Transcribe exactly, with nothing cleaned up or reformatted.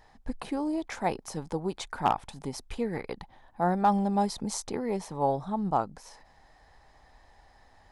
Peculiar traits of the witchcraft of this period are among the most mysterious of all humbugs.